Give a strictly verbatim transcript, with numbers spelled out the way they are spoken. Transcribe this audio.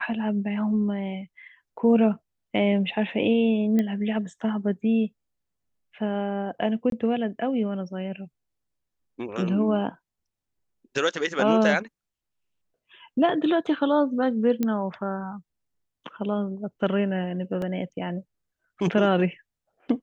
هلعب معاهم آه، كورة. آه، مش عارفة ايه، نلعب لعبة صعبة دي. فأنا كنت ولد قوي وأنا صغيرة. اللي م- هو دلوقتي بقيتي بنوتة اه، يعني؟ لا دلوقتي خلاص بقى كبرنا، فخلاص بقى اضطرينا نبقى بنات يعني. اضطراري.